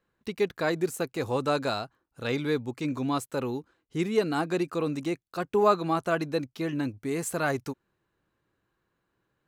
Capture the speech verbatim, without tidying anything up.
Ticket ಕಾಯ್ದಿರ್ಸಕ್ಕೆ ಹೋದಾಗ railway booking ಗುಮಾಸ್ತರು ಹಿರಿಯ ನಾಗರಿಕರೊಂದಿಗೆ ಕಟುವಾಗ್ ಮಾತಾಡಿದ್ದನ್ ಕೇಳ್ ನಂಗ್ ಬೇಸರ ಆಯ್ತು.